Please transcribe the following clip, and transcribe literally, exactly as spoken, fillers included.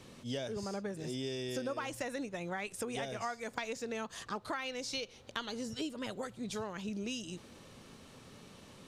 Yes. We're gonna mind our business. Yeah. So nobody says anything, right? So we yes. have to argue and fight this and now. I'm crying and shit. I'm like, just leave him at work, you drawing. He leave.